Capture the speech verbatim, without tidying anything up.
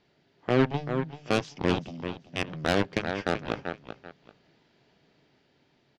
Harding, First Lady, and American Traveler.